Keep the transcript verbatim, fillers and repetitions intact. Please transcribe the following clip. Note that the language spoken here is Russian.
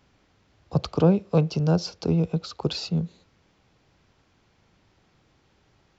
открой одиннадцатую экскурсию